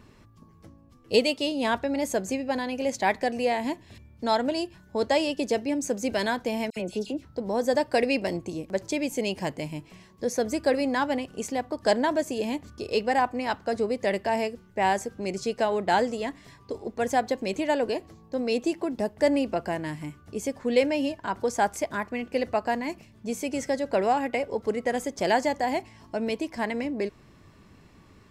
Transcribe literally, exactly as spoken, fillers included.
ये देखिए यहाँ पे मैंने सब्ज़ी भी बनाने के लिए स्टार्ट कर लिया है। नॉर्मली होता ही है कि जब भी हम सब्ज़ी बनाते हैं मेथी की तो बहुत ज़्यादा कड़वी बनती है, बच्चे भी इसे नहीं खाते हैं। तो सब्ज़ी कड़वी ना बने इसलिए आपको करना बस ये है कि एक बार आपने आपका जो भी तड़का है प्याज मिर्ची का वो डाल दिया, तो ऊपर से आप जब मेथी डालोगे तो मेथी को ढककर नहीं पकाना है, इसे खुले में ही आपको सात से आठ मिनट के लिए पकाना है, जिससे कि इसका जो कड़वाहट है वो पूरी तरह से चला जाता है और मेथी खाने में बिल्कुल